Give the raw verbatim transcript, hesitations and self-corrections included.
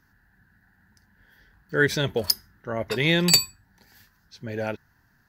Very simple. Drop it in. It's made out of